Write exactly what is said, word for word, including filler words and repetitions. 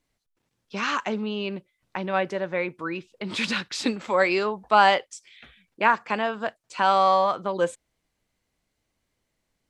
yeah, I mean, I know I did a very brief introduction for you, but yeah, kind of tell the listeners